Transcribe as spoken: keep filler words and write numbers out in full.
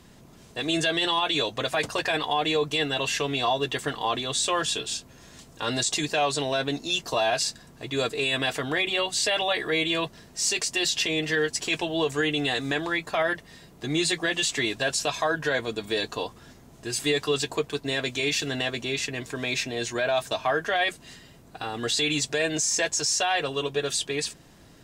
That means I'm in audio, but if I click on audio again, that'll show me all the different audio sources. On this two thousand eleven E-Class, I do have A M F M radio, satellite radio, six disc changer. It's capable of reading a memory card. The music registry, that's the hard drive of the vehicle. This vehicle is equipped with navigation. The navigation information is read off the hard drive. Uh, Mercedes-Benz sets aside a little bit of space